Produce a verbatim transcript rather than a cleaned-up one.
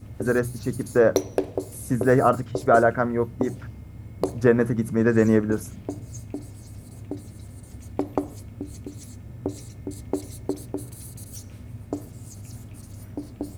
resti çekip de sizle artık hiçbir alakam yok deyip cennete gitmeyi de deneyebilirsin.